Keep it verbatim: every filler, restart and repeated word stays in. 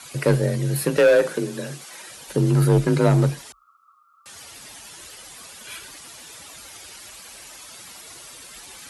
هكذا يعني. بس انت رايك في في النظريتين دول عامة؟